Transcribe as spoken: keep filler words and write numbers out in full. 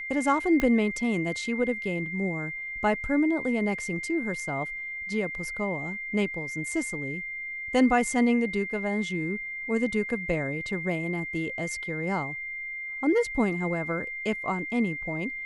It has often been maintained that she would have gained more by permanently annexing to herself Giaposcoa, Naples, and Sicily, than by sending the Duke of Anjou or the Duke of Berry to reign at the Escurial. On this point, however, if on any point,